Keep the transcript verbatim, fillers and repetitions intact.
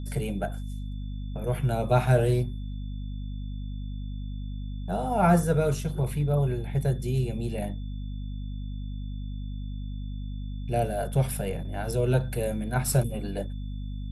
كريم بقى. فروحنا بحري. اه عزة بقى والشيخ وفيه بقى والحتت دي جميلة يعني. لا لا تحفة يعني، عايز اقول لك من احسن